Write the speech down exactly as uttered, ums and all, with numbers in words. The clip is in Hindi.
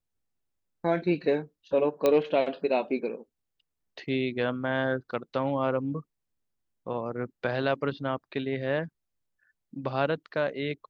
हाँ ठीक है, चलो करो स्टार्ट, फिर आप ही करो। ठीक है, मैं करता हूँ आरंभ। और पहला प्रश्न आपके लिए है। भारत का एक